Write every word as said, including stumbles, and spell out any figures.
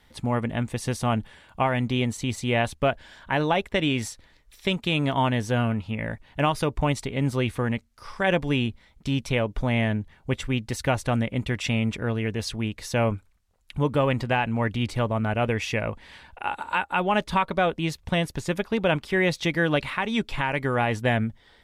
It's more of an emphasis on R and D and C C S, but I like that he's thinking on his own here, and also points to Inslee for an incredibly detailed plan, which we discussed on the interchange earlier this week. So we'll go into that in more detail on that other show. I, I want to talk about these plans specifically, but I'm curious, Jigar, like, how do you categorize them